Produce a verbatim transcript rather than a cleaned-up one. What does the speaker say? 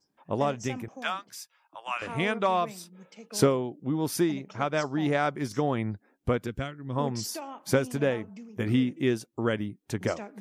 a lot of dink and dunks, a lot of handoffs. So we will see how that rehab is going. But Patrick Mahomes says today that he is ready to go.